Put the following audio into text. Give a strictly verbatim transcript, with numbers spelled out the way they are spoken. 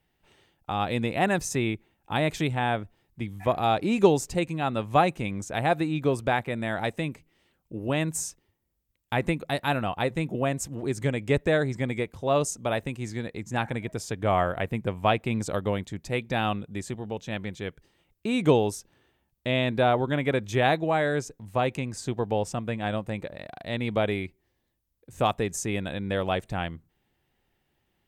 Uh, in the N F C, I actually have the uh, Eagles taking on the Vikings. I have the Eagles back in there. I think Wentz, I think, I, I don't know. I think Wentz is going to get there. He's going to get close, but I think he's going to, it's not going to get the cigar. I think the Vikings are going to take down the Super Bowl championship Eagles, and uh, we're going to get a Jaguars-Vikings Super Bowl, something I don't think anybody thought they'd see in, in their lifetime.